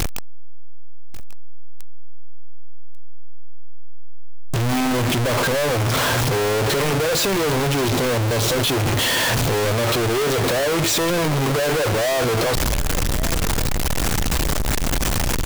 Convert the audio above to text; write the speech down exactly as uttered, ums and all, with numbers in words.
Que bacana, é, quero um lugar assim mesmo, onde tem bastante é, natureza e tal, e que seja um lugar agradável e tal.